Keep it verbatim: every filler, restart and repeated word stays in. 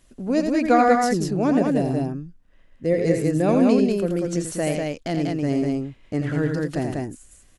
With regard to one of them, there is no need for me to say anything in her defense.